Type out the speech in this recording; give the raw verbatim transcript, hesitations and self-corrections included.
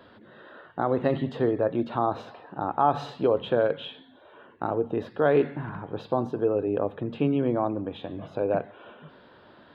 Uh, we thank you too that you task uh, us, your church, uh, with this great uh, responsibility of continuing on the mission so that